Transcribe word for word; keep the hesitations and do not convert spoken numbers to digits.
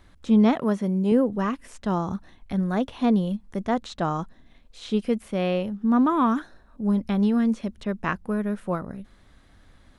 Jeanette was a new wax doll, and like Henny, the Dutch doll, she could say "Mama" when anyone tipped her backward or forward.